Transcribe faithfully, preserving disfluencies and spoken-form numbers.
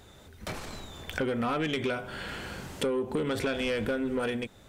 अगर ना भी निकला तो कोई मसला नहीं है, गन हमारी